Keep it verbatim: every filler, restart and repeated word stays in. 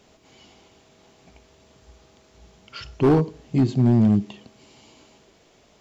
что изменить